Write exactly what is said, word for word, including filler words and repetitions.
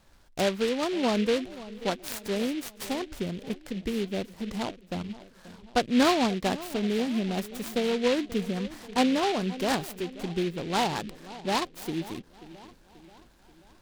Everyone wondered what strange champion it could be that had helped them, but no one got so near him as to say a word to him, and no one guessed it could be the lad. That's easy.